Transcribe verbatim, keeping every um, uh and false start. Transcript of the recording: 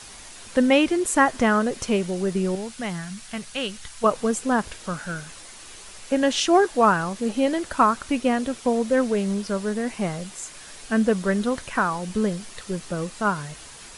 The maiden sat down at table with the old man and ate what was left for her. In a short while the hen and cock began to fold their wings over their heads, and the brindled cow blinked with both eyes.